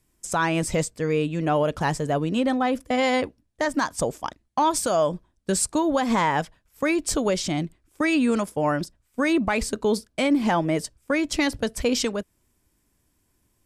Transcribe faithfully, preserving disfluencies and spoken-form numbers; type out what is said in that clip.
science, history, you know, the classes that we need in life, that that's not so fun. Also, the school will have free tuition, free uniforms, free bicycles and helmets, free transportation with